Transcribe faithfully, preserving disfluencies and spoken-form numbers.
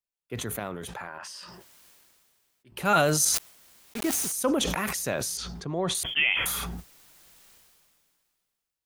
get your founder's pass. Because it gets so much access to more stuff.